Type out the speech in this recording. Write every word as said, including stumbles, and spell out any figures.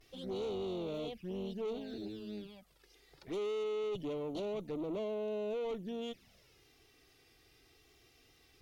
Видел водом ноги.